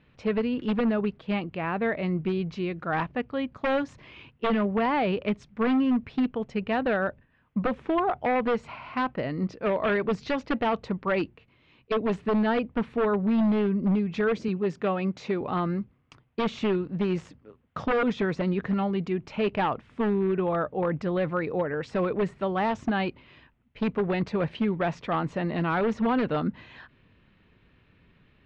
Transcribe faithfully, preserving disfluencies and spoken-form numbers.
activity, even though we can't gather and be geographically close, in a way, it's bringing people together. Before all this happened, or, or it was just about to break, it was the night before we knew New Jersey was going to um, issue these closures, and you can only do takeout food or, or delivery orders. So it was the last night people went to a few restaurants, and, and I was one of them.